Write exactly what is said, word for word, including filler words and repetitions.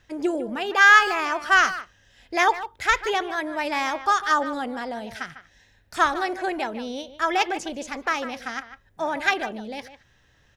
มันอยู่ไม่ได้แล้วค่ะแล้วถ้าเตรียมเงินไว้แล้วก็เอาเงินมาเลยค่ะขอเงินคืนเดี๋ยวนี้เอาเลขบัญชีดิฉันไปไหมคะโอนให้เดี๋ยวนี้เลย